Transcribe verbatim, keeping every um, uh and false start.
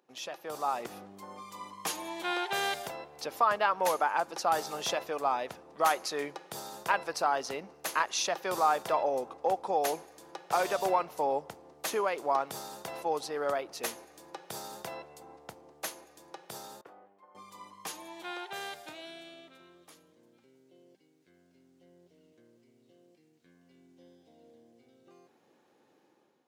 Sheffield Live. To find out more about advertising on Sheffield Live, write to advertising at sheffield live dot org or call oh one one four, two eight one, four oh eight two.